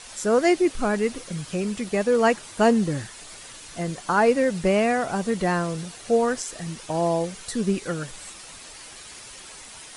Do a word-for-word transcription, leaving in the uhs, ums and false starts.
So they departed and came together like thunder, and either bare other down, horse and all, to the earth.